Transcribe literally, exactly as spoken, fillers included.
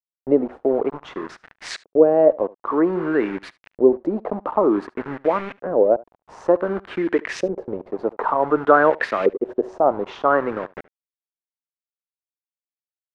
nearly four inches, square of green leaves will decompose in one hour seven cubic centimeters of carbon dioxide if the sun is shining on them.